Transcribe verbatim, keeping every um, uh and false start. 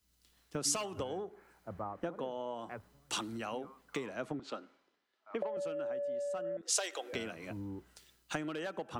就收到一個朋友寄嚟一封信，呢封信係自新西貢寄嚟嘅，係我哋一個朋